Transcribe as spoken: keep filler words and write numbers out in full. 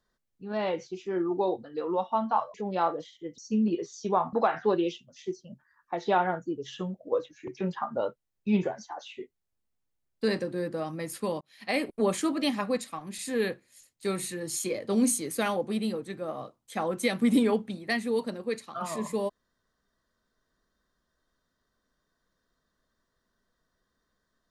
因为其实如果我们流落荒岛，重要的是心里的希望，不管做点什么事情，还是要让自己的生活就是正常的运转下去。对的对的，没错。哎，我说不定还会尝试就是写东西，虽然我不一定有这个条件，不一定有笔，但是我可能会尝试说、哦